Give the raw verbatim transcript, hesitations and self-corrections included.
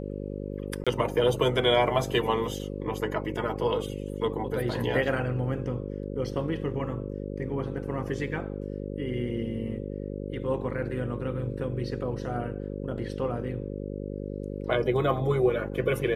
Los marcianos pueden tener armas que igual nos, nos decapitan a todos. No como que se integran en el momento. Los zombies, pues bueno, tengo bastante forma física y, y puedo correr, tío. No creo que un zombie sepa usar una pistola, tío. Vale, tengo una muy buena. ¿Qué prefieres?